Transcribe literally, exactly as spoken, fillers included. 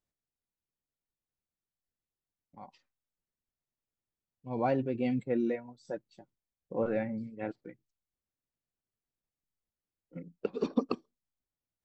हाँ, मोबाइल पे गेम खेल ले उससे अच्छा तो रहेंगे घर पे।